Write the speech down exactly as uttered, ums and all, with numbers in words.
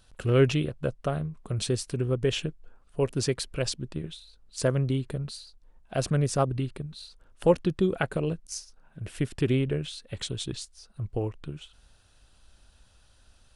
Clergy at that time consisted of a bishop, forty-six presbyters, seven deacons, as many subdeacons, forty-two acolytes, and fifty readers, exorcists, and porters.